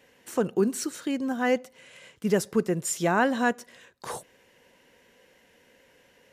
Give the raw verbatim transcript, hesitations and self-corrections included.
von Unzufriedenheit, die das Potenzial hat,